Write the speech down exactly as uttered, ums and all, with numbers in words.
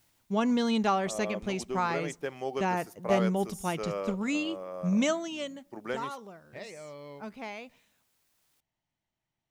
one million dollars second place prize that then multiplied to three million dollars. Okay.